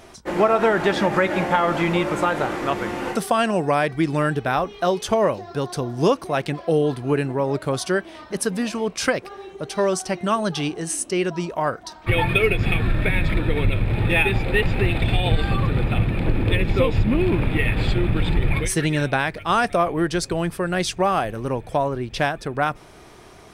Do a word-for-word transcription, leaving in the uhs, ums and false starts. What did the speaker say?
What other additional braking power do you need besides that? Nothing. The final ride we learned about, El Toro, built to look like an old wooden roller coaster. It's a visual trick. El Toro's technology is state of the art. You'll notice how fast we're going up. Yeah. This, this thing hauls up to the top. And it's so, so smooth. Yeah, super smooth. Sitting in the back, I thought we were just going for a nice ride, a little quality chat to wrap